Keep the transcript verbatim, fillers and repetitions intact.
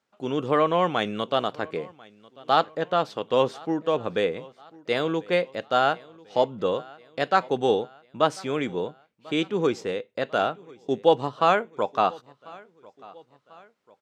কোনো ধৰণৰ মান্যতা নাথাকে। তাত এটা স্বতঃস্ফূৰ্তভাৱে তেওঁলোকে এটা শব্দ এটা ক'ব বা চিঞৰিব, সেইটো হৈছে এটা উপভাষাৰ প্ৰকাশ।